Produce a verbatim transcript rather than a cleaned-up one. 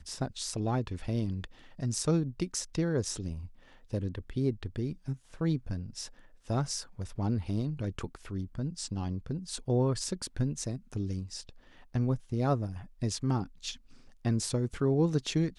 such sleight of hand, and so dexterously, that it appeared to be a threepence. Thus, with one hand I took threepence, ninepence, or sixpence at the least, and with the other as much, and so through all the church